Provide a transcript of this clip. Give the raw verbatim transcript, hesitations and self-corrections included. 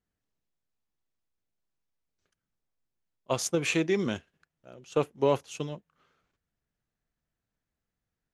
Aslında bir şey diyeyim mi? Yani bu saf bu hafta sonu